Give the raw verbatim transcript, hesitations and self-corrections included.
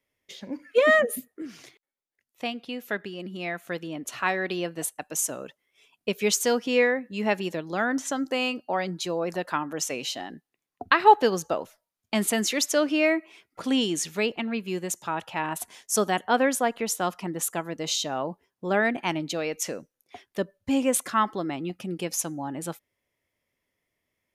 Yes. Thank you for being here for the entirety of this episode. If you're still here, you have either learned something or enjoyed the conversation. I hope it was both. And since you're still here, please rate and review this podcast so that others like yourself can discover this show, learn, and enjoy it too. The biggest compliment you can give someone is a